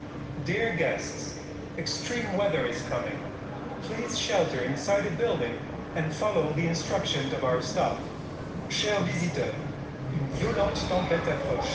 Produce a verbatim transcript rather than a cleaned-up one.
Dear guests, extreme weather is coming. Please shelter inside the building and follow the instructions of our staff. Chers visiteurs, une violente tempête approche.